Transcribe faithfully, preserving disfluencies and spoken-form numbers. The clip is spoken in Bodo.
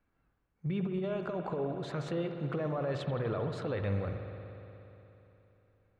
बिबैया गावखौ सासे ग्लैमारास मडेलाव सोलायदोंमोन।